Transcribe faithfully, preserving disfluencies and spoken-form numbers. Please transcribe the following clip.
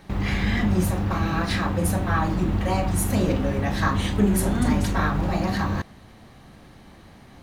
มีสปาค่ะเป็นสปาหินแร่พิเศษเลยนะคะคุณนิวสนใจสปาบ้างไหมคะ